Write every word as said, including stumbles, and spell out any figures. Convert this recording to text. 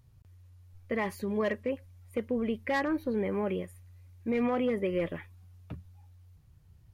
Tras su muerte, se publicaron sus memorias, "Memorias de guerra".